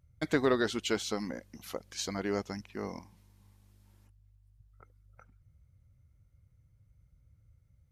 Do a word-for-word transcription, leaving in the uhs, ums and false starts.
quello che è successo a me, infatti sono arrivato anch'io.